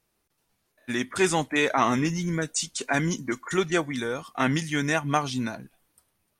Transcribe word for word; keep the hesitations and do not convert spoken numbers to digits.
Elle est présentée à un énigmatique ami de Claudia Wheeler, un millionnaire marginal.